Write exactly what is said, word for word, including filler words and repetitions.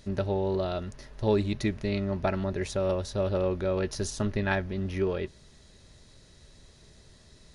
the whole um, the whole YouTube thing about a month or so so, so ago. It's just something I've enjoyed.